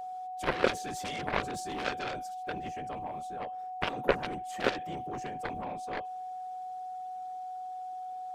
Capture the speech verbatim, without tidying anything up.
九任时期或者十一任这个登记选总统的时候，当郭台铭确定不选总统的时候，